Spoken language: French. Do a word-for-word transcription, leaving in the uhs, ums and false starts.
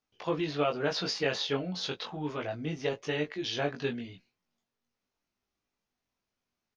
Provisoire de l'association se trouve la médiathèque Jacques-Demy.